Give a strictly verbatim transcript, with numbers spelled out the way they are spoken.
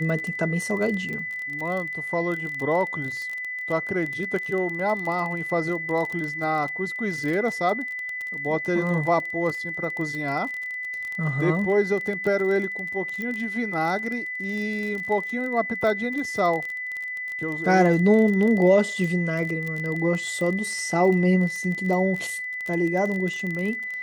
Mas tem que estar bem salgadinho. Mano, tu falou de brócolis. Tu acredita que eu me amarro em fazer o brócolis na cuscuzeira, sabe? Eu boto ele uhum. no vapor assim pra cozinhar. Uhum. Depois eu tempero ele com um pouquinho de vinagre e um pouquinho, uma pitadinha de sal. Que eu, Cara, eu... eu não, não gosto de vinagre, mano. Eu gosto só do sal mesmo, assim, que dá um, tá ligado? Um gostinho bem...